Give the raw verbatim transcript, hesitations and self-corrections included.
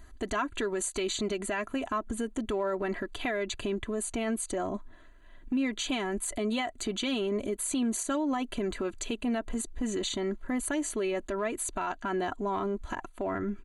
The doctor was stationed exactly opposite the door when her carriage came to a standstill. Mere chance, and yet to Jane it seemed so like him to have taken up his position precisely at the right spot on that long platform.